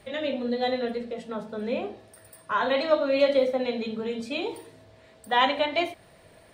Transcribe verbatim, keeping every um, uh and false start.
మీకు ముందుగానే నోటిఫికేషన్ వస్తుంది. ఆల్రెడీ ఒక వీడియో చేశాను నేను దీని గురించి. దానికంటే